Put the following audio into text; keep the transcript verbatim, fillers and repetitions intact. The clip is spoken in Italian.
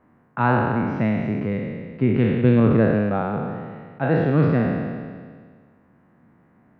altri sensi che, che, che vengono tirati in ballo. Adesso noi stiamo